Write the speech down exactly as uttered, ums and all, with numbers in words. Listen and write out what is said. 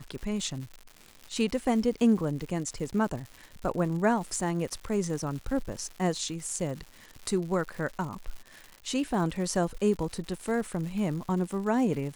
occupation. She defended England against his mother, but when Ralph sang its praises on purpose, as she said, to work her up, she found herself able to defer from him on a variety of